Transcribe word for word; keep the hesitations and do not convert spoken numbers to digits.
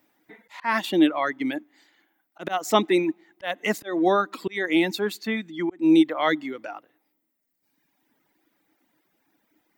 passionate argument about something that if there were clear answers to, you wouldn't need to argue about it.